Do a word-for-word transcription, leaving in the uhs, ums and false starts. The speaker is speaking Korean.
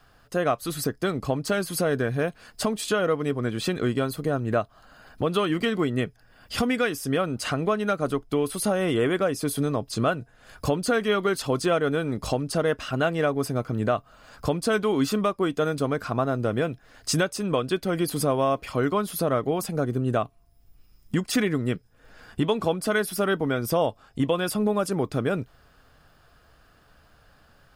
택 압수수색 등 검찰 수사에 대해 청취자 여러분이 보내주신 의견 소개합니다. 먼저 육일구이 님, 혐의가 있으면 장관이나 가족도 수사에 예외가 있을 수는 없지만 검찰개혁을 저지하려는 검찰의 반항이라고 생각합니다. 검찰도 의심받고 있다는 점을 감안한다면 지나친 먼지털기 수사와 별건 수사라고 생각이 듭니다. 육칠일육 님, 이번 검찰의 수사를 보면서 이번에 성공하지 못하면